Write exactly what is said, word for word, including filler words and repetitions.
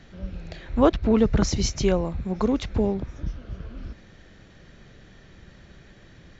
Вот пуля просвистела в грудь пол